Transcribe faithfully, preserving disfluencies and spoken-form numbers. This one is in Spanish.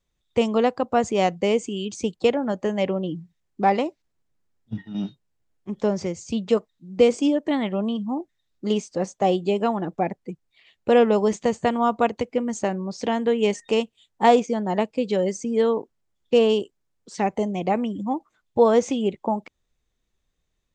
tengo la capacidad de decidir si quiero o no tener un hijo, ¿vale? Ujú. Entonces, si yo decido tener un hijo, listo, hasta ahí llega una parte. Pero luego está esta nueva parte que me están mostrando y es que adicional a que yo decido que, o sea, tener a mi hijo, puedo decidir con